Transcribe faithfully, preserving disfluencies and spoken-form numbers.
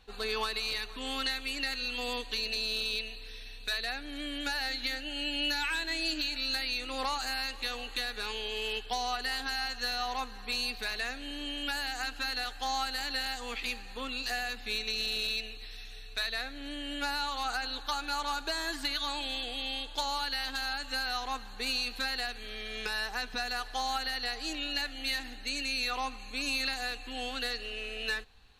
وليكون من الموقنين فلما جن عليه الليل رأى كوكبا قال هذا ربي فلما أفل قال لا أحب الآفلين فلما رأى القمر بازغا قال هذا ربي فلما أفل قال لئن لم يهدني ربي لأكونن